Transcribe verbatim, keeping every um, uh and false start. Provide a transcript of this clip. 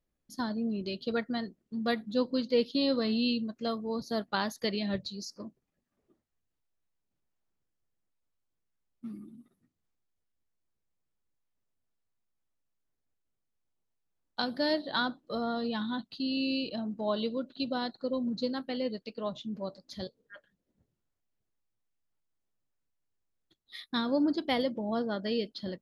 सारी नहीं देखी, बट मैं बट जो कुछ देखी है वही, मतलब वो सरपास करी है हर चीज को। हम्म। अगर आप अ, यहाँ की बॉलीवुड की बात करो, मुझे ना पहले ऋतिक रोशन बहुत अच्छा लगता था। हाँ, वो मुझे पहले बहुत ज्यादा ही अच्छा लगता